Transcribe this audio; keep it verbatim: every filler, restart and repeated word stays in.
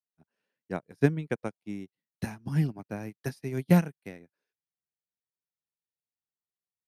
Ja ja se, minkä takia tämä maailma, tää ei tässä ei ole järkeä.